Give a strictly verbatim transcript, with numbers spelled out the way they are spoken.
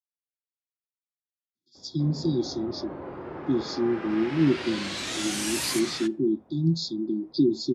亲塞神属必须为日本为其实会当前的旧姓。